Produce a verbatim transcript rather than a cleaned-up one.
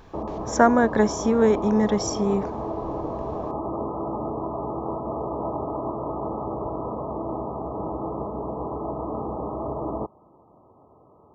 самое красивое имя россии